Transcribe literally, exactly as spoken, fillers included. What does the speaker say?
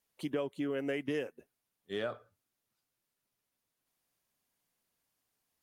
Kidoku, and they did. Yep.